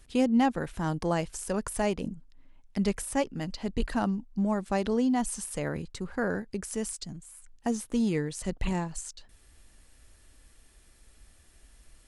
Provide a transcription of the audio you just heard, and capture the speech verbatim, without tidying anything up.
He had never found life so exciting, and excitement had become more vitally necessary to her existence as the years had passed.